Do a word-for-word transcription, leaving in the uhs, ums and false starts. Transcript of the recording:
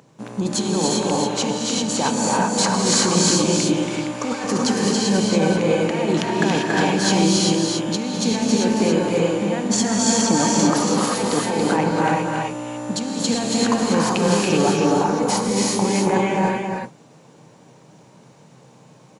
日曜出身者社会主義くがつじゅうにち予定いっかい開催し、じゅういちにち予定南島市の国葬会と公開会、じゅういちがつごがつのスケジュールはご連絡